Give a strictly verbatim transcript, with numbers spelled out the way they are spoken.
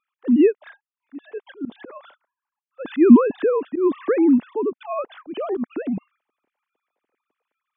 And yet, he said to himself, I feel myself ill-framed for the part which I am playing.